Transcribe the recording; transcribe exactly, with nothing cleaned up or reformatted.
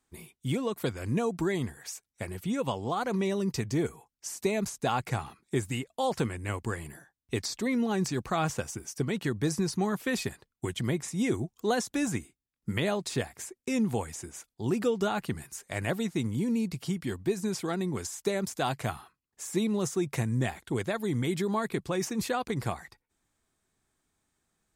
You look for the no-brainers. And if you have a lot of mailing to do, Stamps dot com is the ultimate no-brainer. It streamlines your processes to make your business more efficient, which makes you less busy. Mail checks, invoices, legal documents, and everything you need to keep your business running with Stamps dot com. Seamlessly connect with every major marketplace and shopping cart.